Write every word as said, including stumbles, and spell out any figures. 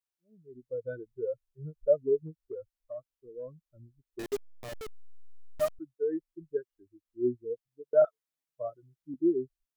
Animated by that address, Anna Pavlovna's guest talked for a long time of the state of the He offered various conjectures as to the result of the battle, fought in a few days,